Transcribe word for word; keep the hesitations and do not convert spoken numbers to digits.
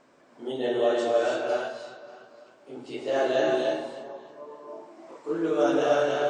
من الواجبات امتثالا كل ما نهى